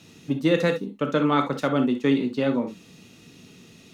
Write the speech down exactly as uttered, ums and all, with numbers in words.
mi jetati total mako caɓanɗe joyi e jeegom.